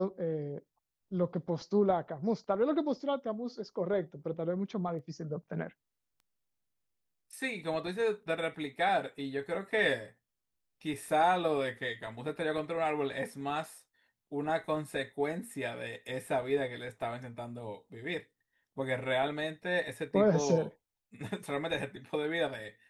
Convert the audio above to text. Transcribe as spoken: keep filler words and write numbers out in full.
eh, lo que postula Camus. Tal vez lo que postula Camus es correcto, pero tal vez mucho más difícil de obtener. Sí, como tú dices, de replicar, y yo creo que quizá lo de que Camus estaría contra un árbol es más una consecuencia de esa vida que él estaba intentando vivir. Porque realmente ese tipo, realmente ese tipo de vida de